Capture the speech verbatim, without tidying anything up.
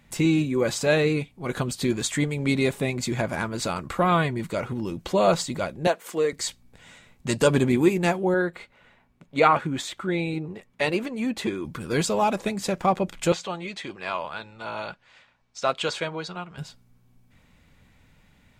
T, U S A. When it comes to the streaming media things, you have Amazon Prime, you've got Hulu Plus, you got Netflix, the W W E Network, Yahoo Screen, and even YouTube. There's a lot of things that pop up just on YouTube now, and uh, it's not just Fanboys Anonymous.